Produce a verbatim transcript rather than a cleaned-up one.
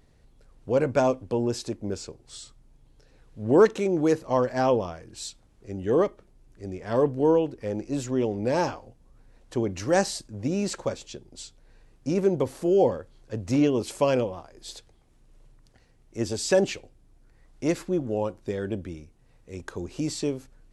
What about ballistic missiles? Working with our allies in Europe, in the Arab world, and Israel now to address these questions, even before a deal is finalized, is essential if we want there to be a cohesive